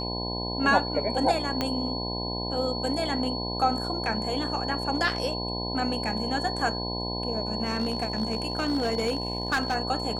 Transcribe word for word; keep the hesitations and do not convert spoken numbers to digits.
Mà vấn đề là mình ừ, vấn đề là mình còn không cảm thấy là họ đang phóng đại ấy, mà mình cảm thấy nó rất thật. Kiểu là mình cảm thấy cái con người đấy hoàn toàn có thể